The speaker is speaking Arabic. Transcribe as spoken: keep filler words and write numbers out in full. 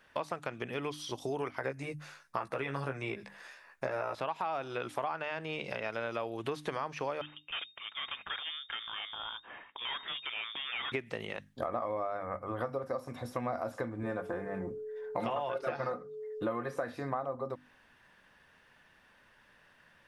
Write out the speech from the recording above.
اصلا كان بينقلوا الصخور والحاجات دي عن طريق نهر النيل. آه، صراحه الفراعنه يعني يعني لو دوست معاهم شويه جدا يعني. يعني لا هو لغايه دلوقتي اصلا تحس ان هم اذكى مننا، فاهم يعني. هم حرفيا اه لو صح. كانوا، لو لسه عايشين معانا وجود